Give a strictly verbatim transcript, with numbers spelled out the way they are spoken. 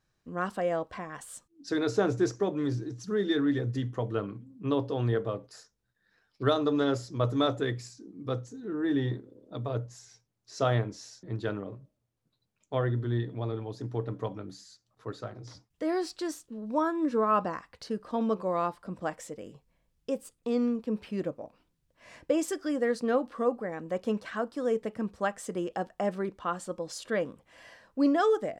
Raphael Pass. So in a sense, this problem is, it's really, really a deep problem, not only about randomness, mathematics, but really about science in general. Arguably one of the most important problems for science. There's just one drawback to Kolmogorov complexity. It's incomputable. Basically, there's no program that can calculate the complexity of every possible string. We know this